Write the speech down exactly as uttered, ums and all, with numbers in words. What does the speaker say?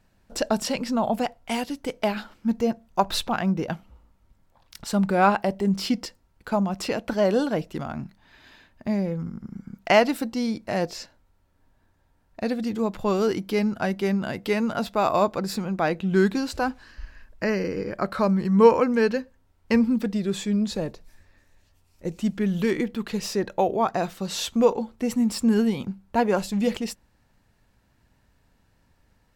Og tænk sådan over, hvad er det, det er med den opsparing der, som gør, at den tit kommer til at drille rigtig mange. Øhm, er det fordi, at er det fordi, du har prøvet igen og igen og igen at spare op, og det simpelthen bare ikke lykkedes dig øh, at komme i mål med det? Enten fordi du synes, at, at de beløb, du kan sætte over, er for små. Det er sådan en snedig en. Der er vi også virkelig